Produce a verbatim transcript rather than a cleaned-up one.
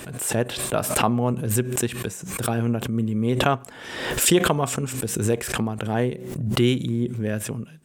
Z, das Tamron siebzig bis dreihundert Millimeter, vier Komma fünf bis sechs Komma drei D I Version